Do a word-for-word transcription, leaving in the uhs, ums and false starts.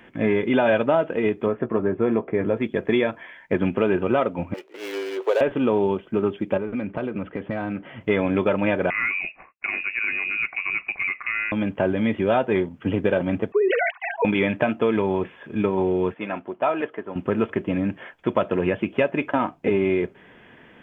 Eh, y la verdad, eh, todo este proceso de lo que es la psiquiatría es un proceso largo. Eh, fuera de eso, los, los hospitales mentales no es que sean eh, un lugar muy agradable. Mental de mi ciudad, eh, literalmente conviven tanto los los inamputables, que son pues los que tienen su patología psiquiátrica, eh,